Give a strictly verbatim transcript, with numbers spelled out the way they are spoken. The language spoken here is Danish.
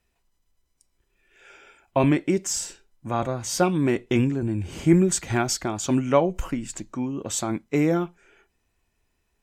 Og med et var der sammen med englen en himmelsk hersker, som lovpriste Gud og sang ære